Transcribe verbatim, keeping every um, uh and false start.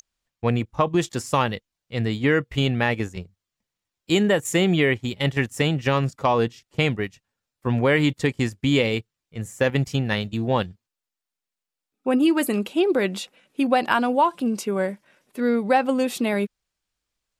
when he published a sonnet in the European magazine. In that same year, he entered Saint John's College, Cambridge, from where he took his B A in seventeen ninety-one. When he was in Cambridge, he went on a walking tour through revolutionary